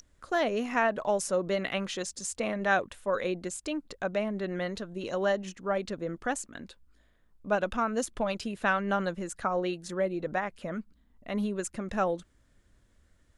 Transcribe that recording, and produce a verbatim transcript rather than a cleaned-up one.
Clay had also been anxious to stand out for a distinct abandonment of the alleged right of impressment, but upon this point he found none of his colleagues ready to back him, and he was compelled